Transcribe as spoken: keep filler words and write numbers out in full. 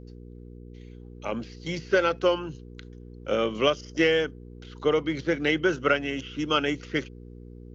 a mstí se na tom vlastně, skoro bych řekl, nejbezbranějším a nejkřehčím